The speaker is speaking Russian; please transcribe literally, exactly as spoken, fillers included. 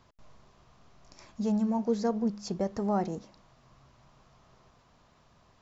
я не могу забыть тебя тварей